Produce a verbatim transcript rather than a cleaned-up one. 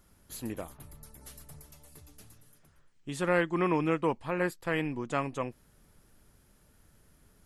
있습니다. 이스라엘군은 오늘도 팔레스타인 무장정